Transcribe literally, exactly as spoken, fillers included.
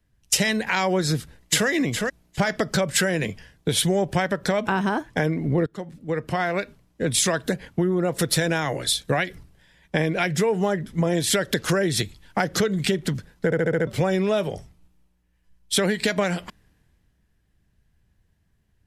ten hours of training, Piper Cub training, the small Piper Cub, uh-huh. and with a, with a pilot instructor, we went up for ten hours, right? And I drove my, my instructor crazy. I couldn't keep the, the, the plane level. So he kept on